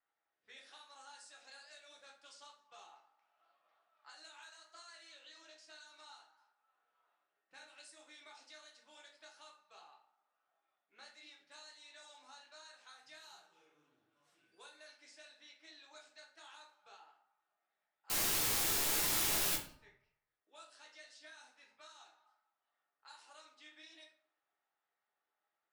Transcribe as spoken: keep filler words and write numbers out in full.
في خمرها سحر الأنوثة تصبى. ألا على طاري عيونك سلامات تنعس في محجر جفونك تخبى. مدري بتالي نومها البارحة جات ولا الكسل في كل وحدة تعبى. والخجل شاهد إثبات أحرم جبينك